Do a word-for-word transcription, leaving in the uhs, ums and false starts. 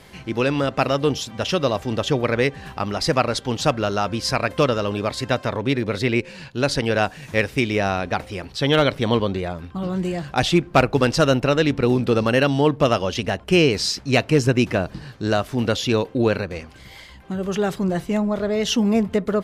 I volem parlar doncs, d'això, de la Fundació U R B, amb la seva responsable, la vicerrectora de la Universitat Rovira i Virgili, la senyora Ercilia García. Senyora García, molt bon dia. Molt bon dia. Així, per començar d'entrada, li pregunto de manera molt pedagògica, què és i a què es dedica la Fundació U R B? Bueno, pues la Fundación U R B es un ente propio